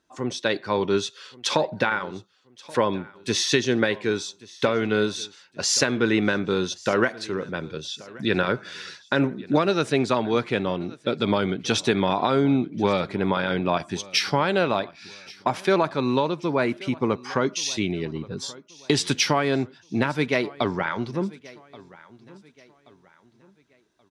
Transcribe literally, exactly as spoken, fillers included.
from stakeholders, top down, from decision makers, donors, assembly members, directorate members, you know. And one of the things I'm working on at the moment, just in my own work and in my own life, is trying to like, I feel like a lot of the way people approach senior leaders is to try and navigate around them.